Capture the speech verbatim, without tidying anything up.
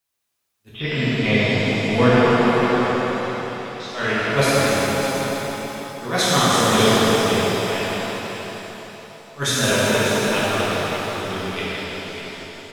The chicken became bored, started questioning. The restaurant's only open for the person that